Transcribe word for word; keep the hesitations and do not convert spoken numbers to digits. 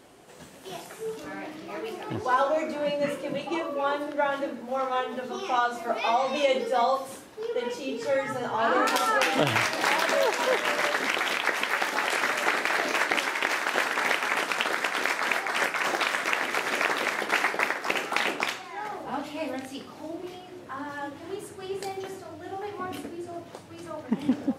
While we're doing this, can we give one round of more round of applause for all the adults, the teachers, and all their helpers? Okay, let's see. Colby, uh, can we squeeze in just a little bit more? Squeeze over, squeeze over.